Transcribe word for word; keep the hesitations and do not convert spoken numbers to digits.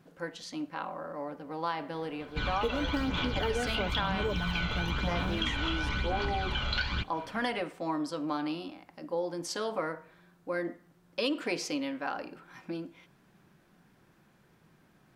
purchasing power or the reliability of the dollar. At the same time that these, these gold alternative forms of money, gold and silver, were increasing in value. I mean,